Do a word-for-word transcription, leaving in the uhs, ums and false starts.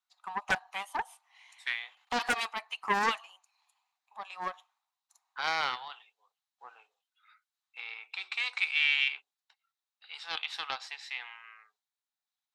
como tan pesas. Sí. Pero también practico vóley, voleibol. Ah, voleibol, voleibol. Eh, ¿qué, qué, qué, eh, eso, eso lo haces en,